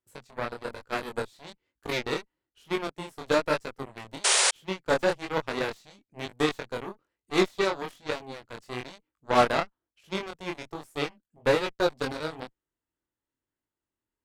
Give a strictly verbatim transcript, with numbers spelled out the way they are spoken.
ಸಚಿವಾಲಯದ ಕಾರ್ಯದರ್ಶಿ ಕ್ರೀಡೆ ಶ್ರೀಮತಿ ಸುಜಾತಾ ಚತುರ್ವೇದಿ, ಶ್ರೀ ಕಜಹಿರೋ ಹಯಾಶಿ, ನಿರ್ದೇಶಕರು ಏಷ್ಯಾ ಓಷಿಯಾನಿಯಾ ಕಚೇರಿ ವಾಡಾ, ಶ್ರೀಮತಿ ರಿತು ಸೇನ್, ಡೈರೆಕ್ಟರ್ ಜನರಲ್